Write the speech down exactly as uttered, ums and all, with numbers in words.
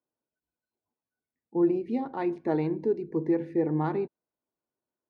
Olivia ha il talento di poter fermare